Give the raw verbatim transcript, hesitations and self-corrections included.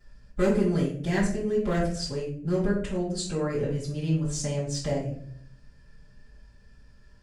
Brokenly, gaspingly, breathlessly, Milburgh told the story of his meeting with Sam Stay.